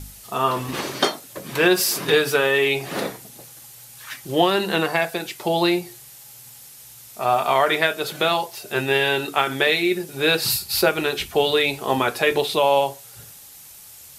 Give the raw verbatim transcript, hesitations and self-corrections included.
Um, this is a one and a half inch pulley. Uh, I already had this belt, and then I made this seven inch pulley on my table saw